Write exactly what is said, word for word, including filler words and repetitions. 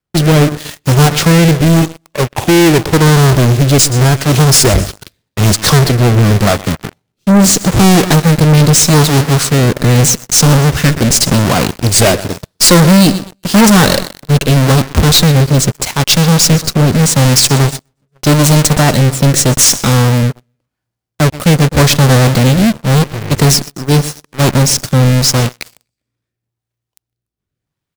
This boy is not trying to be or cool or put on anything. He just is naturally himself, and he's comfortable around black people. He's who I think Amanda Seales would refer as someone who happens to be white. Exactly. So he he's not like a white person, and he's attaching himself to whiteness and sort of digs into that and thinks it's um a pretty proportional to their identity, right? Because with whiteness comes like